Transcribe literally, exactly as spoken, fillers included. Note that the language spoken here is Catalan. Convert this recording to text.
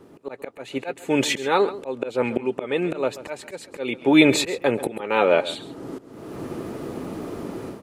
la capacitat funcional pel desenvolupament de les tasques que li puguin ser encomanades.